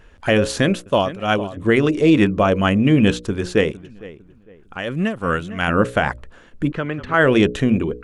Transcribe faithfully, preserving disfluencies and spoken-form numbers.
I have since thought that I was greatly aided by my newness to this age. I have never, as a matter of fact, become entirely attuned to it.